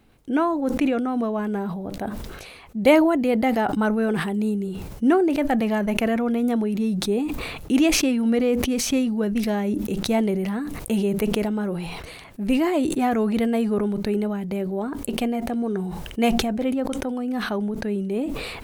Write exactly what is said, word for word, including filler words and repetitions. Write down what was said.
no gũtirĩ ona ũmwe wanahotha. Ndegwa ndĩendaga marũe ona hanini, no nĩgetha ndĩgathekererwo nĩ nyamũ iria ingĩ iria ciĩyumĩrĩtie ciaigua thigai ĩkĩanĩrĩra ĩgĩtĩkĩra marũe. Thigai yarũgire na igũrũ mũtwe-inĩ wa ndegwa ĩkenete mũno na ĩkĩambĩrĩria gũtong'oing'a hau mũtwe-inĩ